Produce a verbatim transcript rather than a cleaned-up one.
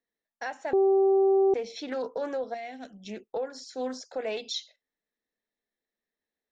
Asa est fellow honoraire du All Souls College.